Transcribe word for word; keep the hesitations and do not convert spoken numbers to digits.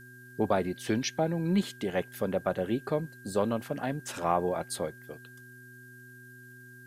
wobei die Zündspannung nicht direkt von der Batterie kommt, sondern von einem Travo erzeugt wird.